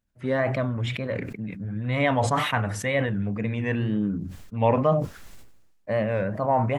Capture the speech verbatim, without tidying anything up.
فيها كام مشكلة، إن هي مصحة نفسيا للمجرمين المرضى. آه، طبعا